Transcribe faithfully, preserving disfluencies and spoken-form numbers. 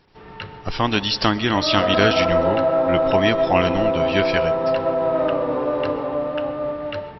Afin de distinguer l'ancien village du nouveau, le premier prend le nom de Vieux-Ferrette.